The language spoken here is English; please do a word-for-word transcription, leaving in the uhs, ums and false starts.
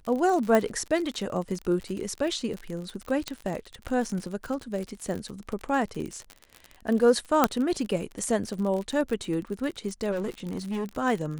A well-bred expenditure of his booty especially appeals with great effect to persons of a cultivated sense of the proprieties, and goes far to mitigate the sense of moral turpitude with which his dereliction is viewed by them.